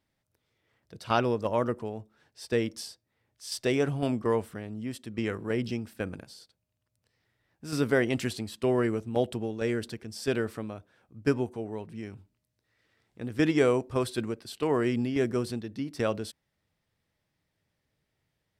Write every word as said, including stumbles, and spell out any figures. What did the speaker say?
The title of the article states, "Stay-at-home girlfriend used to be a raging feminist." This is a very interesting story with multiple layers to consider from a biblical worldview. In a video posted with the story, Nia goes into detail to